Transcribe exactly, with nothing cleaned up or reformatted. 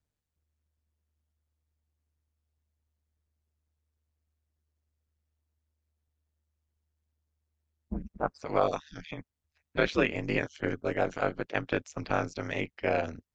That's well, I mean, especially Indian food. Like I've I've attempted sometimes to make uh,